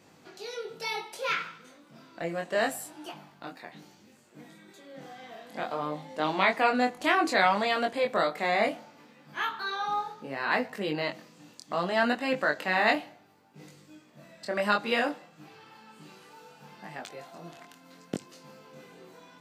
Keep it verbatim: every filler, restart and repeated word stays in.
The cap. Are you with this? Yeah. Okay. Uh-oh. Don't mark on the counter, only on the paper, okay? Uh-oh. Yeah, I clean it. Only on the paper, okay? Can we help you? I help you. Hold on.